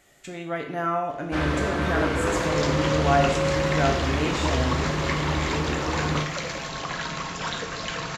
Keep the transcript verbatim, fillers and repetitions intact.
right now. I mean, until cannabis is fully legalized throughout the nation,